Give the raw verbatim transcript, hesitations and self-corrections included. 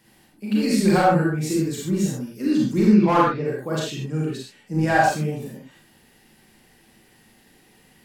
In case you haven't heard me say this recently, it is really hard to get a question noticed in the Ask Me Anything.